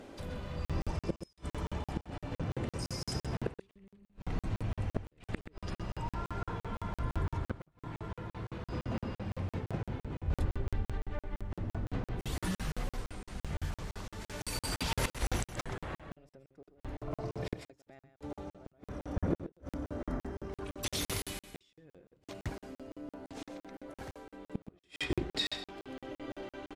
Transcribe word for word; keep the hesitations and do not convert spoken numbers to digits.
Shoot.